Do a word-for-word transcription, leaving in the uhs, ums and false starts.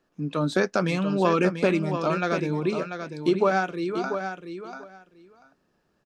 Entonces también Entonces, un jugador también experimentado un jugador en la categoría. En la categoría. Y pues arriba, y pues arriba, y pues arriba